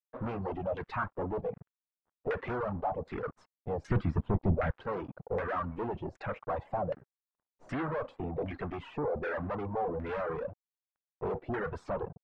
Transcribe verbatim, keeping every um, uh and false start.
mean they do not attack the living. They appear on battlefields, near cities afflicted by plague, or around villages touched by famine. Fear not, fiend, and you can be sure there are many more in the area. They appear of a sudden,